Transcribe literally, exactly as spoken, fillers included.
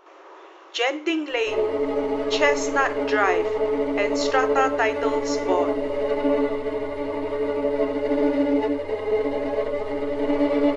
Genting Lane, Chestnut Drive, and Strata Titles Board.